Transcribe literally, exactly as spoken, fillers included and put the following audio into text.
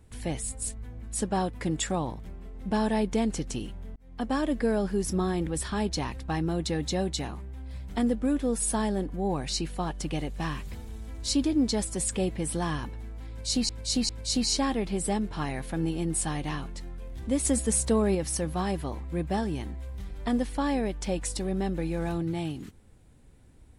fists. It's about control, about identity, about a girl whose mind was hijacked by Mojo Jojo, and the brutal silent war she fought to get it back. She didn't just escape his lab. She, she, she shattered his empire from the inside out. This is the story of survival, rebellion, and the fire it takes to remember your own name.